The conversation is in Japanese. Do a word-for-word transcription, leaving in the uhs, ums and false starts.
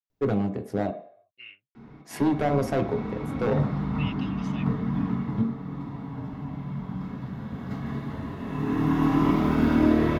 プロの鉄は、うん、スイート&サイコってやつと、スイート&サイコ、うん